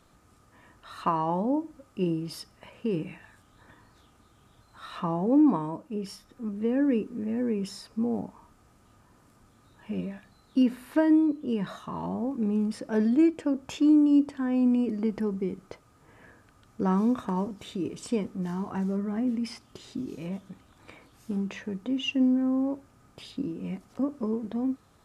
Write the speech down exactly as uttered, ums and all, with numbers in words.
How is here. 毫毛 is very, very small here. 一分一毫 means a little teeny tiny little bit. 狼毫铁线. Now I will write this 铁 in traditional 铁. Uh oh, don't